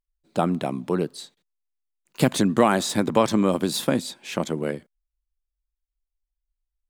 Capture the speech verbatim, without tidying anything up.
Dum-dum bullets. Captain Bryce had the bottom of his face shot away.